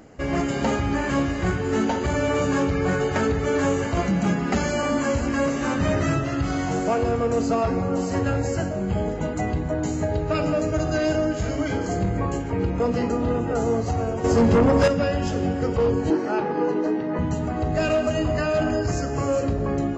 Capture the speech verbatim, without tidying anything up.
Olha-me nos olhos e dança, faz-me perder o juízo. Continua a dançar, sinto o teu beijo que vou ficar. Quero brincar nesse flor,